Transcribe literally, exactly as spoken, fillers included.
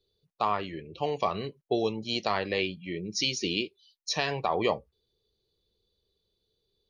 大圓通粉拌意大利軟芝士青豆蓉